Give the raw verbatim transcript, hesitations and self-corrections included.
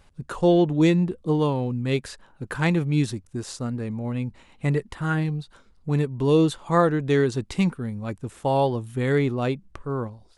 The cold wind alone makes a kind of music this Sunday morning, and at times when it blows harder there is a tinkering like the fall of very light pearls.